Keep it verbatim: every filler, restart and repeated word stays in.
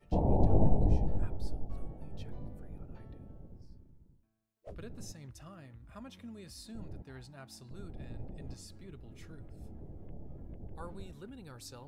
Vegito that you should absolutely check free on iTunes. But at the same time, how much can we assume that there is an absolute and indisputable truth? Are we limiting ourselves